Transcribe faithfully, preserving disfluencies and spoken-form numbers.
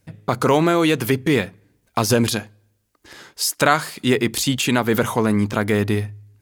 Pak Romeo jed vypije a zemře. Strach je i příčina vyvrcholení tragédie.